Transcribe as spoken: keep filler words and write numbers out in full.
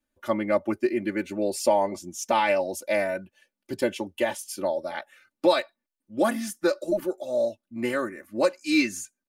coming up with the individual songs and styles and potential guests and all that. But what is the overall narrative? What is